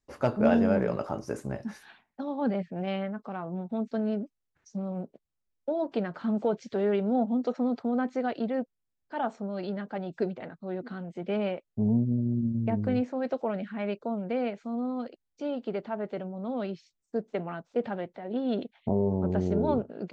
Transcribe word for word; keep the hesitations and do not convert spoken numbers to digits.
深く味わえるような感じですね。そうですね。だからもう本当に、その、大きな観光地というよりも、本当その友達がいるからその田舎に行くみたいな、そういう感じで、うー逆ん。にそういうところに入り込んで、その地域で食べてるものをい作ってもらって食べたり、私おー。も